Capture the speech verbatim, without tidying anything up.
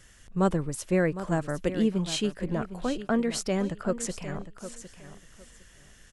Mother was very clever, but even she could not quite understand the cook's accounts.